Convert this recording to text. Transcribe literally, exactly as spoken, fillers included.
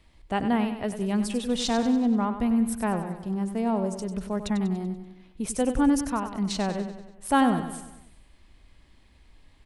That night, as the youngsters were shouting and romping and skylarking, as they always did before turning in, he stood upon his cot and shouted, "Silence!"